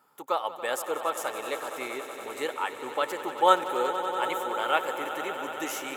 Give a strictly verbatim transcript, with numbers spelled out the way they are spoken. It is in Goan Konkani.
तुका अभ्यास करपाक सांगिल्ले खातीर म्हजेर आड्डुवपाचें तूं बंद कर आनी फुडारा खातीर तरी बुद्द शीक.